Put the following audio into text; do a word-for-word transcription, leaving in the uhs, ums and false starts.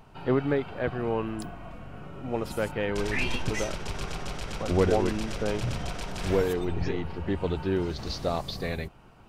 It would make everyone want to spec AoE with that. Like what one it would, thing. What it would need for people to do is to stop standing